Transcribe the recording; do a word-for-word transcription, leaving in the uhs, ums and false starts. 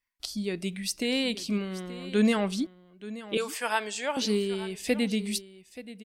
qui dégustaient et qui m'ont donné envie. Et au fur et à mesure, j'ai fait des dégustations